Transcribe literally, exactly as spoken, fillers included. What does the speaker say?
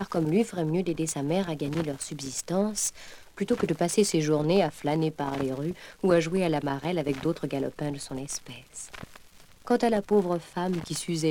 comme lui ferait mieux d'aider sa mère à gagner leur subsistance, plutôt que de passer ses journées à flâner par les rues ou à jouer à la marelle avec d'autres galopins de son espèce. Quant à la pauvre femme qui s'usait